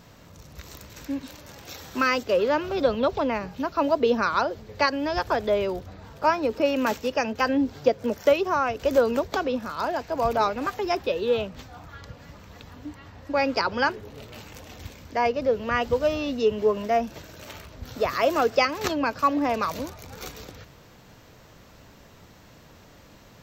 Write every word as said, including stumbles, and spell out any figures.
Mai kỹ lắm cái đường nút này nè, nó không có bị hở, canh nó rất là đều. Có nhiều khi mà chỉ cần canh chịch một tí thôi, cái đường nút nó bị hở là cái bộ đồ nó mất cái giá trị liền. Quan trọng lắm. Đây cái đường may của cái viền quần đây, dải màu trắng nhưng mà không hề mỏng.